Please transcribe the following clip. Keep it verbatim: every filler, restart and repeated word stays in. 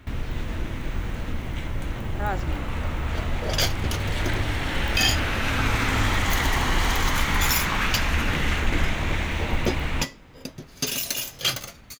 Разные.